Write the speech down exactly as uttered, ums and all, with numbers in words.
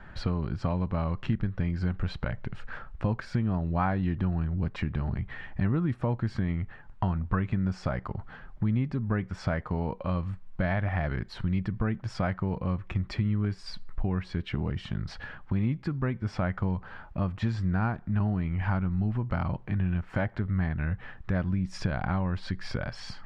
So it's all about keeping things in perspective, focusing on why you're doing what you're doing, and really focusing on breaking the cycle. We need to break the cycle of bad habits. We need to break the cycle of continuous poor situations. We need to break the cycle of just not knowing how to move about in an effective manner that leads to our success.